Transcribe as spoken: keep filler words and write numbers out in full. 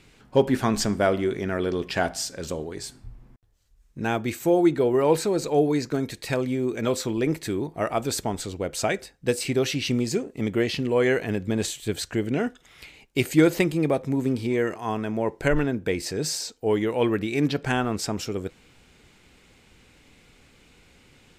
Hope you found some value in our little chats as always. Now, before we go, we're also, as always, going to tell you and also link to our other sponsor's website. That's Hiroshi Shimizu, immigration lawyer and administrative scrivener. If you're thinking about moving here on a more permanent basis, or you're already in Japan on some sort of a